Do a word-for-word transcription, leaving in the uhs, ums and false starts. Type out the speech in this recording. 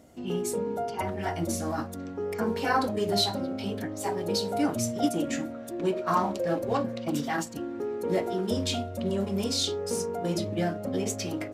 is tabular and so on. Compared with the sharpening paper, sublimation film is easy to whip out the water and dusting. The image illuminations with realistic